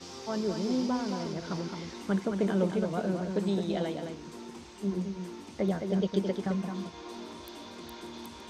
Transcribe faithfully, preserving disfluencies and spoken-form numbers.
ตอนอยู่นิ่ง ๆ บ้าง อะไรอย่างเงี้ยค่ะ มัน มันก็เป็นอารมณ์ที่แบบว่า เออ มันก็ดี อะไร ๆ อืม แต่อยากเป็นเด็กกิจกรรม แบบ